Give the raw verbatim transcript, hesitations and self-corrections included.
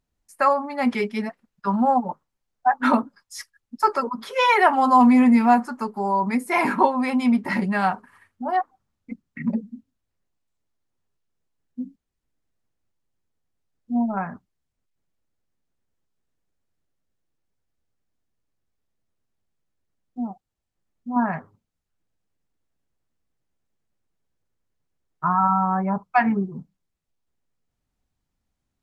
下を見なきゃいけないけども、あの、しちょっとこう綺麗なものを見るには、ちょっとこう、目線を上にみたいな、ね。はい。はい。ああ、やっぱり、